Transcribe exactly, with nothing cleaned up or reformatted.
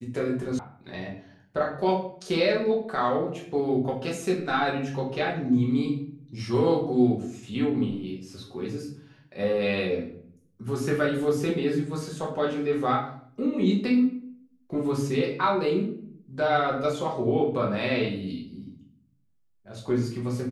de teletransportar, né, pra qualquer local, tipo, qualquer cenário de qualquer anime, jogo, filme, essas coisas, é, você vai ir você mesmo e você só pode levar um item com você além da, da sua roupa, né, e, e as coisas que você